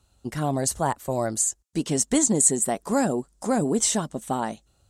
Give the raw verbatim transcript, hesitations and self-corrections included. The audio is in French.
commerce platforms. Because businesses that grow, grow with Shopify.